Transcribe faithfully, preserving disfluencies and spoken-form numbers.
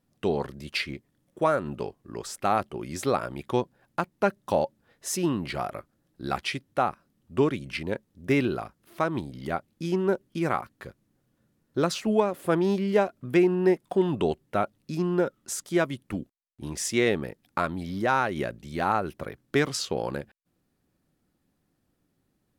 tordici, quando lo Stato islamico attaccò Sinjar, la città d'origine della famiglia in Iraq. La sua famiglia venne condotta in schiavitù insieme a migliaia di altre persone